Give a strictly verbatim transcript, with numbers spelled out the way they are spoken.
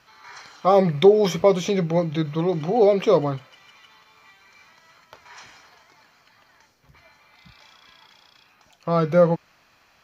Am două sute patruzeci și cinci de dolari. Bă, am ceva bani. Hai, de acolo.